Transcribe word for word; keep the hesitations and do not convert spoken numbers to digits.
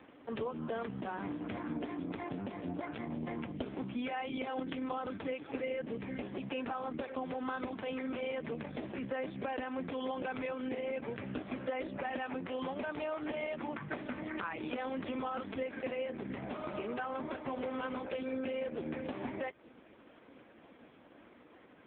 Cantar. O que aí é onde mora o segredo, e quem balança como uma não tem medo. Se a espera é muito longa, meu nego, se a espera é muito longa, meu nego. Aí é onde mora o segredo, quem balança como uma não tem medo.